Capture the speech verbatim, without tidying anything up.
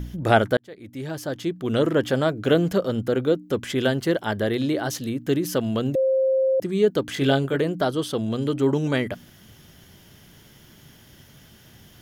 भारताच्या इतिहासाची पुनर्रचना ग्रंथ अंतर्गत तपशीलांचेर आदारिल्ली आसली तरी संबंदीत पुरातत्वीय तपशीलांकडेन ताचो संबंद जोडूंक मेळटा.